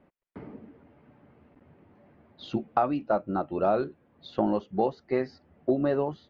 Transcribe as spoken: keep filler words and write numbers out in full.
Su hábitat natural son los bosques húmedos